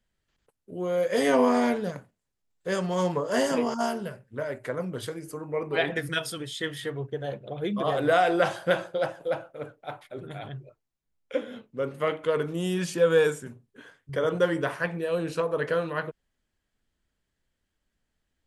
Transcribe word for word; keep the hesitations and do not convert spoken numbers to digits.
وايه يا ولا، ايه يا ماما، ايه يا ولا. لا الكلام ده شادي سرور برضه ايه. ويحدف نفسه بالشبشب وكده، يبقى رهيب اه بجد. لا لا لا لا لا لا, لا. ما تفكرنيش يا باسم، الكلام ده بيضحكني قوي، مش هقدر اكمل معاك.